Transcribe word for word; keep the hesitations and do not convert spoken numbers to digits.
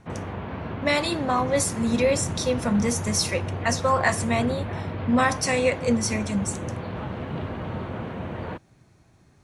Many Maoist leaders came from this district, as well as many martyred insurgents.